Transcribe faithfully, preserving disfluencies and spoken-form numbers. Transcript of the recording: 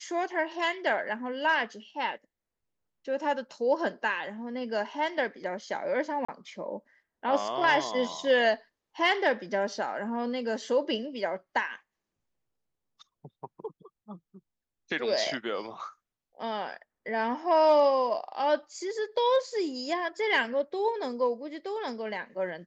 shorter hander， 然后 large head， 就是它的头很大，然后那个 hander 比较小，有点像网球。然后 squash 是 hander 比较小，然后那个手柄比较大。这种区别吗？嗯，然后呃，其实都是一样，这两个都能够，我估计都能够两个人